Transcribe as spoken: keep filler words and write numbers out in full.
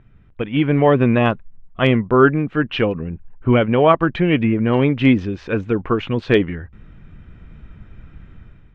But even more than that, I am burdened for children who have no opportunity of knowing Jesus as their personal Savior.